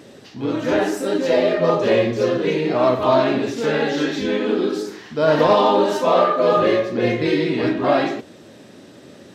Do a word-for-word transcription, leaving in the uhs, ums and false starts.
We'll dress the table daintily, our finest treasures use, that all the sparkle it may be and bright